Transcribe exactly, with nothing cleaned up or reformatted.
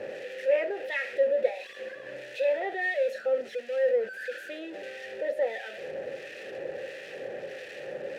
Random fact of the day. Canada is home to more than sixty percent of